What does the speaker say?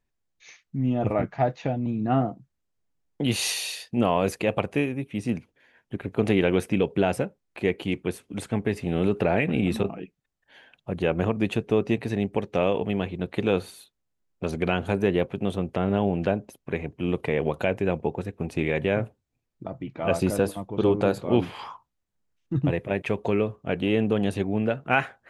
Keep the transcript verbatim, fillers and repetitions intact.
ni arracacha, ni nada. Ish, no, es que aparte es difícil. Yo creo que conseguir algo estilo plaza, que aquí pues los campesinos lo traen y Pero no eso hay. allá, mejor dicho, todo tiene que ser importado. O me imagino que los, las granjas de allá pues no son tan abundantes. Por ejemplo, lo que hay aguacate tampoco se consigue allá. La Las picada acá es estas una cosa frutas, uff, brutal. arepa de chocolo, allí en Doña Segunda. Ah.